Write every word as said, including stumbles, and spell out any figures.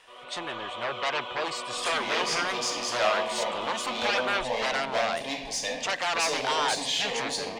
And there's no better place to start wagering than our exclusive partners, BetOnline. Check out all the odds, futures, and